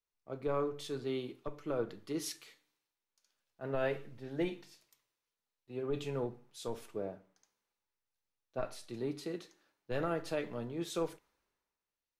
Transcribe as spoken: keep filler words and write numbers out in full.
I go to the upload disk and I delete the original software. That's deleted. Then I take my new software